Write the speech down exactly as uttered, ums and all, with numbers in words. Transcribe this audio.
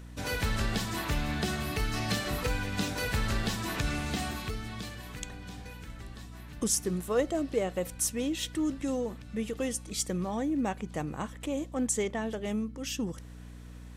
Aus dem Voida B R F zwei Studio begrüßt ich den Marie Marita Marquet und Sedalrem Bouchour.